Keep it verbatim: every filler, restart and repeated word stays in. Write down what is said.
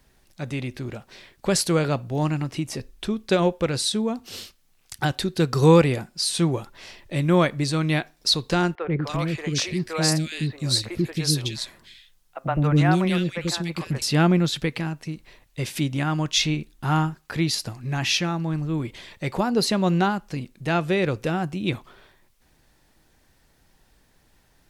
Addirittura. Questa è la buona notizia, tutta opera sua, a tutta gloria sua. E noi bisogna soltanto riconoscere che Cristo è il Signore, Cristo Gesù. Abbandoniamo i nostri peccati, confessiamo i nostri peccati e fidiamoci a Cristo, nasciamo in Lui. E quando siamo nati davvero da Dio,